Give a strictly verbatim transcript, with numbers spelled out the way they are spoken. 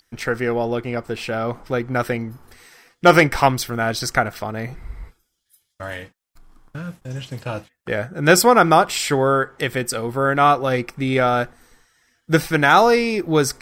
trivia while looking up the show. Like nothing, nothing comes from that. It's just kind of funny. Right. That's an interesting touch. Yeah, and this one I'm not sure if it's over or not. Like the uh, the finale was